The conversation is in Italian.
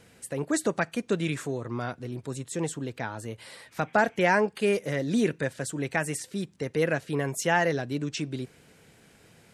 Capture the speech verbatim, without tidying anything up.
In questo pacchetto di riforma dell'imposizione sulle case fa parte anche eh, l'I R P E F sulle case sfitte per finanziare la deducibilità